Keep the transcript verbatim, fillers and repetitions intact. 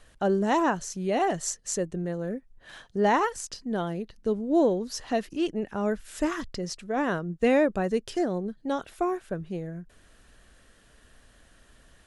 "Alas, yes," said the miller. "Last night the wolves have eaten our fattest ram there by the kiln not far from here."